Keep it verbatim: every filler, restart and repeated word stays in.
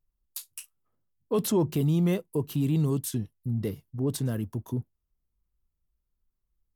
Otu oke n'ime oke iri na otu nde bụ otu narị puku.